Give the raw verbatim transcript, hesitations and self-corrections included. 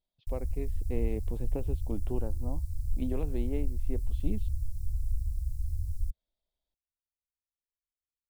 parques, eh, pues estas esculturas, ¿no? Y yo las veía y decía, pues sí,